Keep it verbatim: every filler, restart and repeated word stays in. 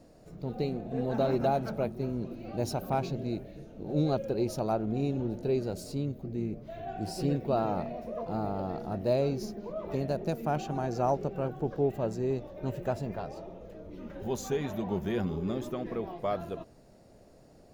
Então tem modalidades para quem nessa faixa de um a três salário mínimo, de três a cinco, de, de cinco a dez, tem até faixa mais alta para o povo fazer, não ficar sem casa. Vocês do governo não estão preocupados